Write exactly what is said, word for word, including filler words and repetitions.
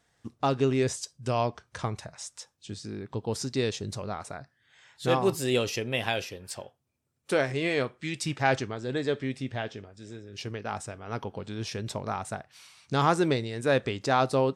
Ugliest Dog Contest， 就是狗狗世界的选丑大赛。所以不只有选美还有选丑。对，因为有 beauty pageant 嘛，人类叫 beauty pageant 嘛，就是选美大赛嘛，那狗狗就是选丑大赛。然后它是每年在北加州